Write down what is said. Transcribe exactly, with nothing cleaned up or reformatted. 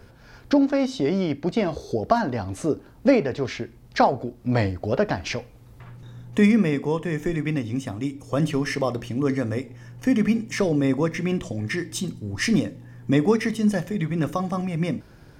中非协议不见伙伴两字，为的就是照顾美国的感受。对于美国对菲律宾的影响力，环球时报的评论认为，菲律宾受美国殖民统治近五十年，美国至今在菲律宾的方方面面